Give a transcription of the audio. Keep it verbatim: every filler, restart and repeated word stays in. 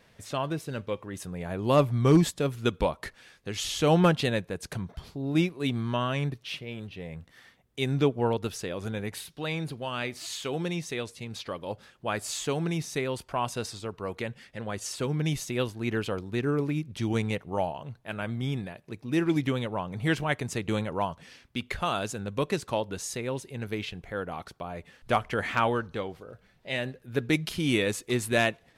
I saw this in a book recently. I love most of the book. There's so much in it that's completely mind-changing in the world of sales, and it explains why so many sales teams struggle, why so many sales processes are broken, and why so many sales leaders are literally doing it wrong. And I mean that, like literally doing it wrong. And here's why I can say doing it wrong. Because, and the book is called The Sales Innovation Paradox by Doctor Howard Dover. And the big key is, is that